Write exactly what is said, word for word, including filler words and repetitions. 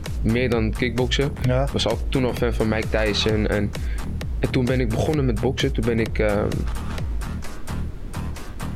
meer dan kickboksen. Ja. Ik was al, toen al fan van Mike Tyson. En, en toen ben ik begonnen met boksen. Toen ben ik... Uh,